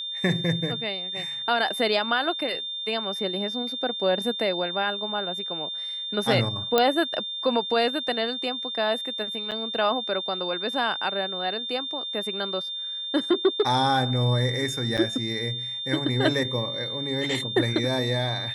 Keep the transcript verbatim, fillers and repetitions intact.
Okay, okay. Ahora, sería malo que, digamos, si eliges un superpoder se te devuelva algo malo, así como, no Ah, sé, no. puedes, det- como puedes detener el tiempo cada vez que te asignan un trabajo, pero cuando vuelves a, a reanudar el tiempo, te asignan dos. Ah, no, e- eso ya sí, eh, es un nivel de, co- eh, un nivel de complejidad ya.